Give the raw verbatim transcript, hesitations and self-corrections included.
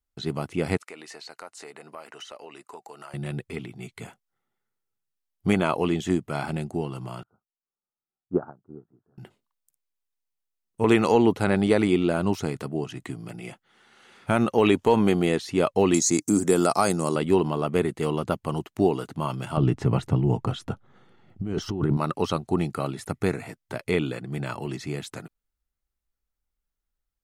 ja hetkellisessä katseiden vaihdossa oli kokonainen elinikä. Minä olin syypää hänen kuolemaansa, ja hän tiesi sen. Olin ollut hänen jäljillään useita vuosikymmeniä. Hän oli pommimies ja olisi yhdellä ainoalla julmalla veriteolla tappanut puolet maamme hallitsevasta luokasta, myös suurimman osan kuninkaallista perhettä, ellen minä olisi estänyt.